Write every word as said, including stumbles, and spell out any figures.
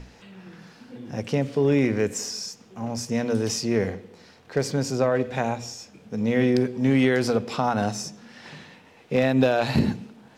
I can't believe it's almost the end of this year. Christmas has already passed. The New Year's is upon us. And uh,